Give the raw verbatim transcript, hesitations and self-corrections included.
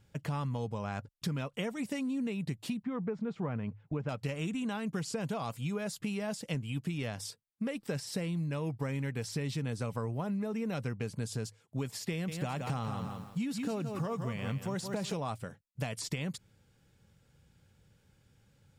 Com mobile app to mail everything you need to keep your business running with up to eighty-nine percent off U S P S and U P S. Make the same no-brainer decision as over one million other businesses with Stamps dot com. Use, Use code, code PROGRAM for a special offer. That's Stamps.